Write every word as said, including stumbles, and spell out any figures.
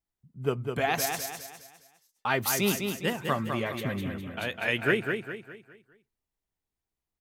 the, the best, best I've, I've seen, seen yeah, from, from the X-Men universe. I, I agree. I agree.